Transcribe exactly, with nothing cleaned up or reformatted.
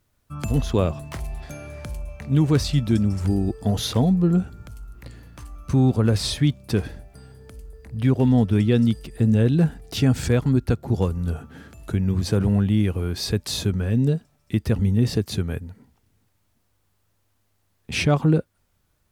Bonsoir. Nous voici de nouveau ensemble pour la suite du roman de Yannick Haenel, Tiens ferme ta couronne, que nous allons lire cette semaine et terminer cette semaine. Charles